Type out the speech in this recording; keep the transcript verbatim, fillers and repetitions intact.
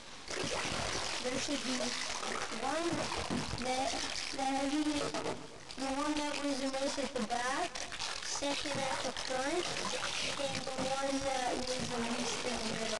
there should be one that, the heavy, the one that was the most at the back, second at the front, and the one that was the least in the middle.